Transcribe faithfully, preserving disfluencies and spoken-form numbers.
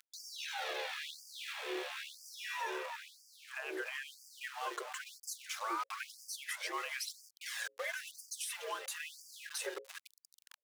Welcome to Try. Thanks for joining us. We're going to see one take.